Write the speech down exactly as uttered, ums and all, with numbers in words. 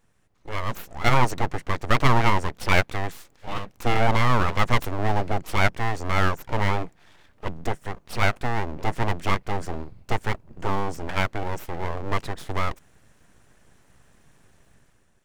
Yeah, that's, that has a good perspective. I thought we had like chapters yeah. too, you know, like I've had some really good chapters, and now it's coming a different chapter and different objectives and different goals and happiness and uh, metrics for that.